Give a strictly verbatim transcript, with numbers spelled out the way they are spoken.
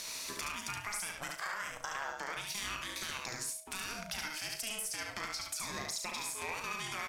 ninety-five percent with oil or body care and condoms. Then get a fifteen step bunch of tulips for just one hundred ninety-nine dollars.